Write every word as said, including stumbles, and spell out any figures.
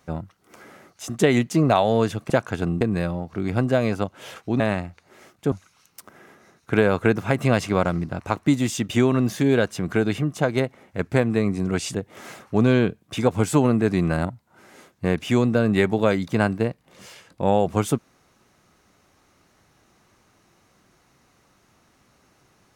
진짜 일찍 나오셨기 시작하셨겠네요. 그리고 현장에서 오늘 좀 그래요. 그래도 파이팅 하시기 바랍니다. 박비주 씨, 비 오는 수요일 아침 그래도 힘차게 에프엠 대행진으로 시대. 오늘 비가 벌써 오는 데도 있나요? 네, 비 온다는 예보가 있긴 한데 어 벌써